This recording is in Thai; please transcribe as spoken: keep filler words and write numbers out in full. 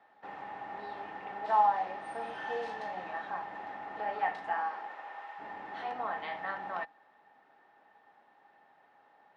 มีริ้วรอยเพิ่มขึ้นอะไรอย่างเงี้ยค่ะเลยอยากจะให้หมอแนะนำหน่อย